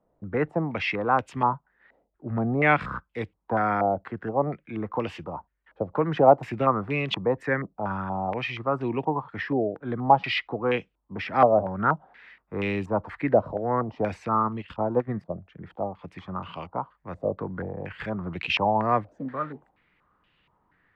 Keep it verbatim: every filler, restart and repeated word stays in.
בעצם בשאלה עצמה, הוא מניח את הקריטריון לכל הסדרה. עכשיו, כל מי שראה את הסדרה מבין שבעצם הראש הישיבה הזה הוא לא כל כך קשור למה שקורה בשאר העונה. זה התפקיד האחרון שעשה מיכה לוינסון, שנפטר חצי שנה אחר כך, ועשה אותו בחן ובכישרון רב. סימבולי.